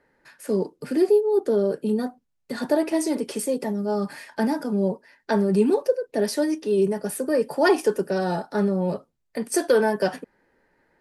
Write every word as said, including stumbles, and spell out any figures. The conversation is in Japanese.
そう、フルリモートになって働き始めて気づいたのが、あ、なんかもう、あの、リモートだったら正直、なんかすごい怖い人とか、あの、ちょっとなんか